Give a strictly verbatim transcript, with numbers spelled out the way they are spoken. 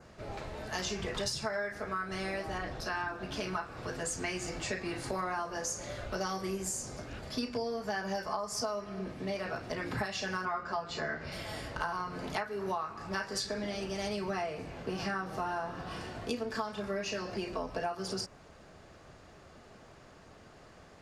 As you just heard from our mayor, that uh, we came up with this amazing tribute for Elvis with all these people that have also made a, an impression on our culture. Um, every walk, not discriminating in any way. We have uh, even controversial people, but Elvis was